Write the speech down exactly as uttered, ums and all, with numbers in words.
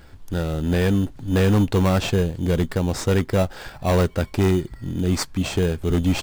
nejen, nejenom Tomáše Garrigua Masaryka, ale taky nejspíše v rodišti